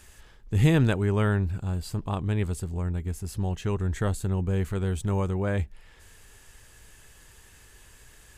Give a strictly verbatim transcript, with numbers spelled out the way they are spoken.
The hymn that we learn, uh, some, uh, many of us have learned, I guess, as small children, trust and obey, for there's no other way.